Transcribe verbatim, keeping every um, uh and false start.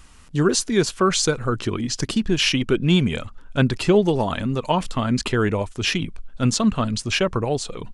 Eurystheus first set Hercules to keep his sheep at Nemea, and to kill the lion that ofttimes carried off the sheep, and sometimes the shepherd also.